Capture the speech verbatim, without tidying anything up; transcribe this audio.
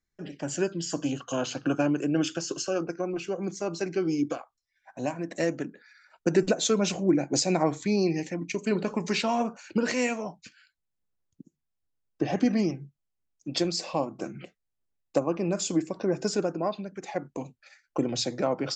كنسلت مش صديقه شكله فهمت انه مش بس قصير، ده كمان مشروع من سبب غريبه. لا نتقابل، بدت لا سوري مشغوله، بس احنا عارفين هي كانت بتشوف فيلم وتاكل فشار من غيره. بتحبي مين؟ جيمس هاردن. ده الراجل نفسه بيفكر يعتزل بعد ما عرف انك بتحبه، كل ما شجعه بيخسر.